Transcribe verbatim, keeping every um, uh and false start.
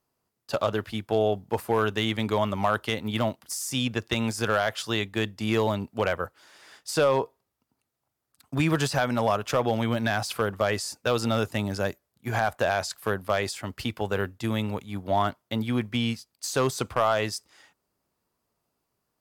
to other people before they even go on the market, and you don't see the things that are actually a good deal and whatever. So we were just having a lot of trouble, and we went and asked for advice. That was another thing, is I you have to ask for advice from people that are doing what you want, and you would be so surprised